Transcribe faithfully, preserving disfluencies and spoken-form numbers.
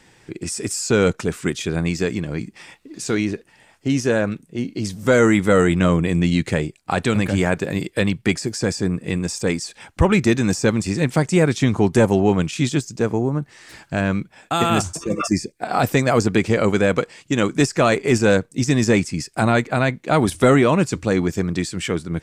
It's it's Sir Cliff Richard, and he's a you know he, so he's he's um he, he's very very known in the U K. I don't okay. think he had any any big success in in the States. Probably did in the seventies. In fact, he had a tune called Devil Woman. She's just a devil woman. Um, ah. in the seventies, I think that was a big hit over there. But you know, this guy is a he's in his eighties, and I and I I was very honoured to play with him and do some shows with him.